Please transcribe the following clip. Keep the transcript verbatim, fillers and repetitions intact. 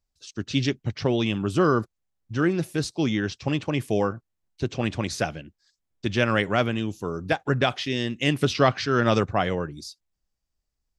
Strategic Petroleum Reserve during the fiscal years twenty twenty-four to twenty twenty-seven to generate revenue for debt reduction, infrastructure, and other priorities.